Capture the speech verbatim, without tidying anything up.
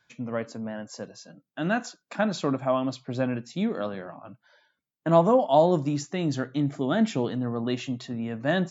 of the rights of man and citizen. And that's kind of sort of how I almost presented it to you earlier on. And although all of these things are influential in their relation to the events